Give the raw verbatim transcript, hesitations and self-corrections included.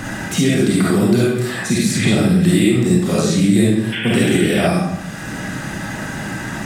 Hier wird die Gründe sich zwischen einem Leben in Brasilien und der D D R